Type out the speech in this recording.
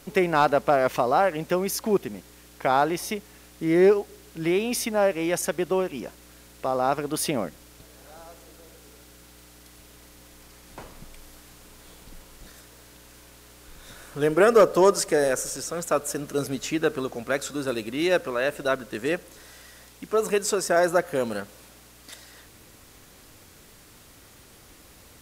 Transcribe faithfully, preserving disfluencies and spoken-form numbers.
não tem nada para falar, então escute-me, cale-se e eu lhe ensinarei a sabedoria. Palavra do Senhor. Lembrando a todos que essa sessão está sendo transmitida pelo Complexo Luz e Alegria, pela F W T V e pelas redes sociais da Câmara.